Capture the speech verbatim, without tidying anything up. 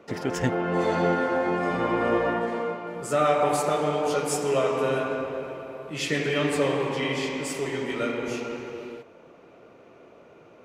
Tych tutaj. Za powstałą przed stu laty i świętującą dziś swój jubileusz